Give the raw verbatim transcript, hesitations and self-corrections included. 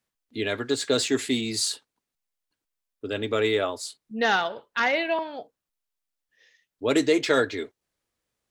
You never discuss your fees with anybody else. No, I don't What did they charge you?